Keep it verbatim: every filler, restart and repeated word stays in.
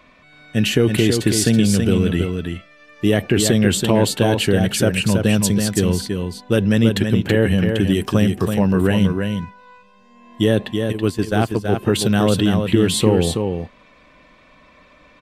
and showcased, and showcased his singing, his singing ability. ability. The actor-singer's tall stature and exceptional, and exceptional dancing, dancing skills, skills led many led to many compare to him to the acclaimed, to the acclaimed performer, performer Rain. Rain. Yet, Yet, it was his, it was affable, his affable personality, personality and pure soul, soul